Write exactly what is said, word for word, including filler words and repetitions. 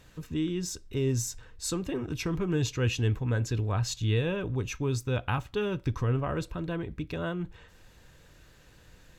of these is something that the Trump administration implemented last year, which was that after the coronavirus pandemic began,